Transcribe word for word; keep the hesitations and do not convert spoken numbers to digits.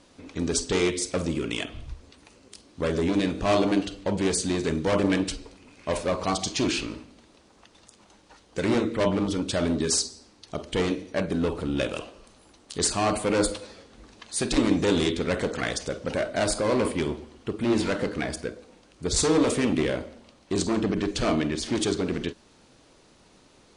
in the states of the Union. While the Union Parliament obviously is the embodiment of our Constitution, the real problems and challenges obtain at the local level. It's hard for us sitting in Delhi to recognize that, but I ask all of you to please recognize that the soul of India is going to be determined, its future is going to be determined